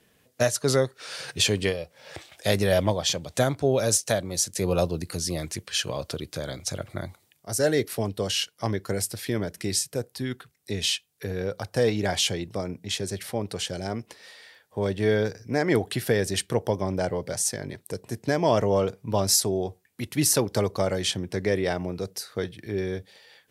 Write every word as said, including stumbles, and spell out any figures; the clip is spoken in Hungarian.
eszközök, és hogy egyre magasabb a tempó, ez természetéből adódik az ilyen típusú autoritár rendszereknek. Az elég fontos, amikor ezt a filmet készítettük, és a te írásaidban is ez egy fontos elem, hogy nem jó kifejezés propagandáról beszélni. Tehát itt nem arról van szó, itt visszautalok arra is, amit a Geri elmondott, hogy